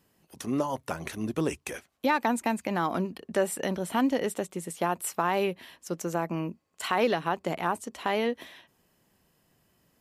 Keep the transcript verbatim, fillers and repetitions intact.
oder nachdenken und überlegen. Ja, ganz, ganz genau. Und das Interessante ist, dass dieses Jahr zwei sozusagen Teile hat. Der erste Teil